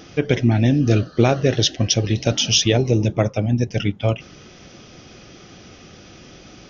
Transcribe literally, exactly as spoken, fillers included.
permanent del Pla de Responsabilitat Social del Departament de Territori.